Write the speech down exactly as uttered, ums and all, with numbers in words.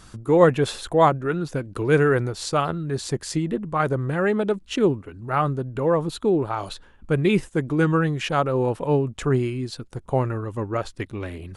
gorgeous squadrons that glitter in the sun is succeeded by the merriment of children round the door of a schoolhouse, beneath the glimmering shadow of old trees at the corner of a rustic lane.